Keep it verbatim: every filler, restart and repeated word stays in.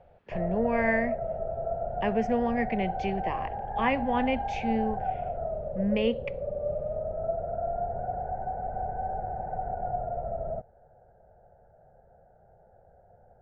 entrepreneur. I was no longer going to do that. I wanted to make